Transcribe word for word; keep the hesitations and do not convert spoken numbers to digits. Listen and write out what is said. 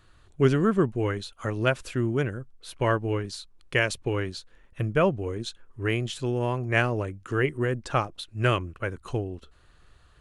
where the river buoys are left through winter. Spar buoys, gas buoys, and bell buoys ranged along now like great red tops numbed by the cold.